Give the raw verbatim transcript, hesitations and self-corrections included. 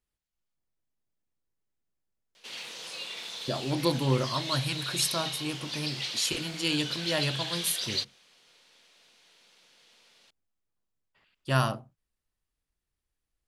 Ya o da doğru ama hem kış tatili yapıp hem iş yerince yakın bir yer yapamayız ki. Ya